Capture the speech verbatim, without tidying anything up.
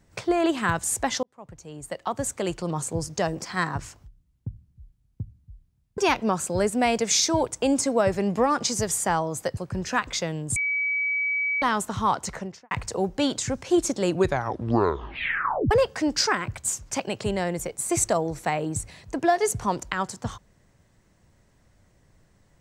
clearly have special properties that other skeletal muscles don't have. The cardiac muscle is made of short, interwoven branches of cells that will contractions. It allows the heart to contract or beat repeatedly without rest. When it contracts, technically known as its systole phase, the blood is pumped out of the heart.